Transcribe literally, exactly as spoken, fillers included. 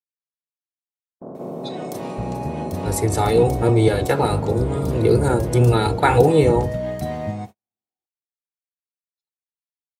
Là xịn sòi luôn, thôi bây giờ chắc là cũng dữ ha, nhưng mà có ăn uống nhiều không?